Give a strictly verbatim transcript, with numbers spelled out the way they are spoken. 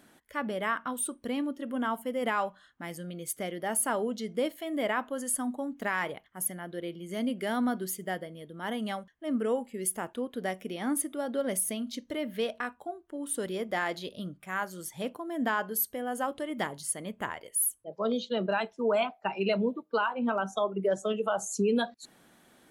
caberá ao Supremo Tribunal Federal, mas o Ministério da Saúde defenderá a posição contrária. A senadora Elisiane Gama, do Cidadania do Maranhão, lembrou que o Estatuto da Criança e do Adolescente prevê a compulsoriedade em casos recomendados pelas autoridades sanitárias. É bom a gente lembrar que o ECA ele é muito claro em relação à obrigação de vacina.